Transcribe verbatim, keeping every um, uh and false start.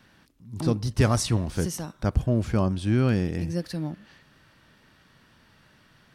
Une sorte d'itération, en fait. C'est ça. Tu apprends au fur et à mesure. Et... Exactement.